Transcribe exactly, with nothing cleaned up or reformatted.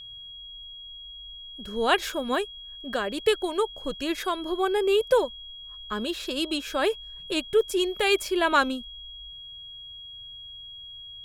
ধোয়ার সময় গাড়িতে কোনও ক্ষতির সম্ভাবনা নেই তো? আমি সেই বিষয়ে একটু চিন্তায় ছিলাম আমি।